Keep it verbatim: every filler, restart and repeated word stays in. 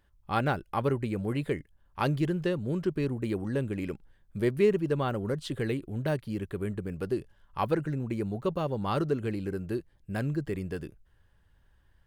ஆனால் அவருடைய மொழிகள் அங்கிருந்த மூன்று பேருடைய உள்ளங்களிலும் வெவ்வேறு விதமான உணர்ச்சிகளை உண்டாக்கியிருக்க வேண்டுமென்பது அவர்களினுடைய முகபாவ மாறுதல்களிலிருந்து நன்கு தெரிந்தது.